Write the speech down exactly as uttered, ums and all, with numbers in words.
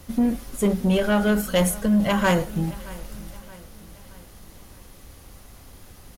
sind mehrere Fresken erhalten.